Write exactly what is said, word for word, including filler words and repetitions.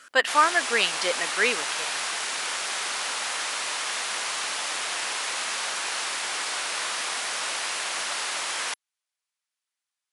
But Farmer Green didn't agree with him.